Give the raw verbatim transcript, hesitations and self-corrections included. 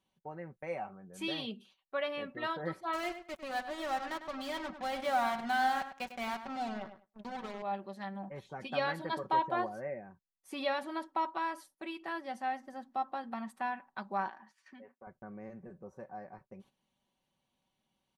ponen feas, ¿me entendés? Sí, por ejemplo, tú Entonces, sabes que si vas a llevar una comida no puedes llevar nada que sea como duro o algo, o sea, no. Si llevas exactamente unas porque se papas, aguadea. si llevas unas papas fritas, ya sabes que esas papas van a estar aguadas. Exactamente, entonces a- hasta en